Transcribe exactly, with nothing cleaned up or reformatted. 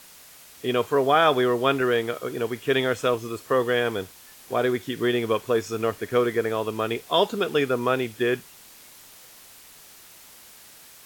You know, for a while we were wondering, you know, are we kidding ourselves with this program, and why do we keep reading about places in North Dakota getting all the money? Ultimately, the money did